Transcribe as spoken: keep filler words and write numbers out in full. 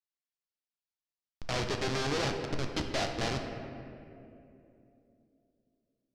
เราจะไปรู้ว่ามันคิดแบบนั้น